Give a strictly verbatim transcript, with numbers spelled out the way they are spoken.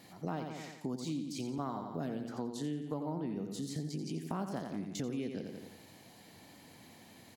赖国际经贸、外人投资、观光旅游支撑经济发展与就业的